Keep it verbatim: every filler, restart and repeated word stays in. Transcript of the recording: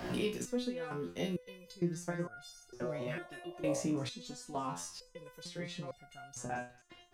it, especially um in into the Spider-Verse, where you have the opening scene where she's just lost in the frustration with her drum set.